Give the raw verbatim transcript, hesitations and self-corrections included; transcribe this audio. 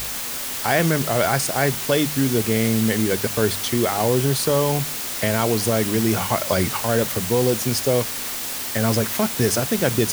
I remember I, I played through the game maybe like the first two hours or so, and I was like really hard, like hard up for bullets and stuff. And I was like, fuck this. I think I did